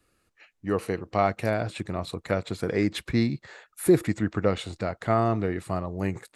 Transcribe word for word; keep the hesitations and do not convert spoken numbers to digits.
your favorite podcast. You can also catch us at H P fifty-three productions dot com. There you'll find a link